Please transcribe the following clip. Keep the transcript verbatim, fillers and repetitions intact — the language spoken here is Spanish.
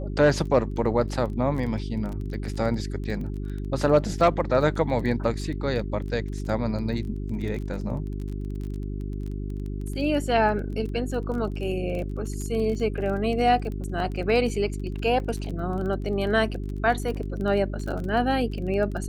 todo eso por, por WhatsApp, ¿no? Me imagino, de que estaban discutiendo. O sea, el vato estaba portando como bien tóxico y aparte de que te estaba mandando indirectas, ¿no? Sí, o sea, él pensó como que, pues sí, se creó una idea que pues nada que ver y sí le expliqué, pues que no, no tenía nada que preocuparse, que pues no había pasado nada y que no iba a pasar